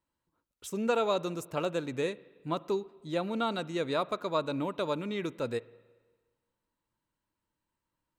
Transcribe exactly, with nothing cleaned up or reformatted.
ಸುಂದರವಾದೊಂದು ಸ್ಥಳದಲ್ಲಿದೆ ಮತ್ತು ಯಮುನಾ ನದಿಯ ವ್ಯಾಪಕವಾದ ನೋಟವನ್ನು ನೀಡುತ್ತದೆ.